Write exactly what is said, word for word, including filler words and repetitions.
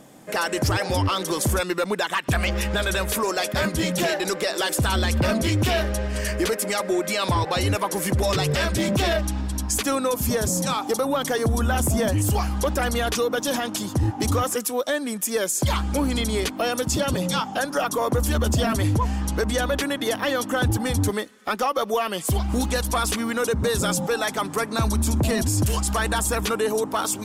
They try more angles, friend me, Bermuda got me. None of them flow like M D K. They don't get lifestyle like M D K. You bet me a body and mouth, but you never could ball like M D K. Still no fears, yeah. You be one can you will last year. What time you drove at your hanky? Because it will end in tears. Muhinini, I am a chiame, and Draco, but fear but chiame. Baby, I'm a doing the iron crying to me to me. And Kabebuame. Who gets past we, we know the biz. I spell like I'm pregnant with two kids. Spider self know they hold past we.